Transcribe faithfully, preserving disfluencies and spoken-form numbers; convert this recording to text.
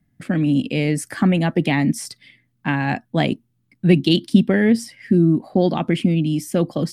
for me is coming up against uh, like the gatekeepers who hold opportunities so close